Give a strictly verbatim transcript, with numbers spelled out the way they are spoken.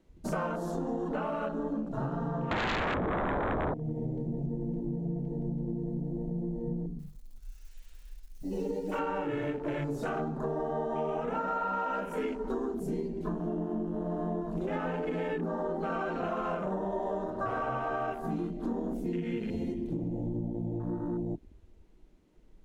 L'Italia pensa ancora, zitto, zitto, chiariamo dalla rotta, fitto, fitto.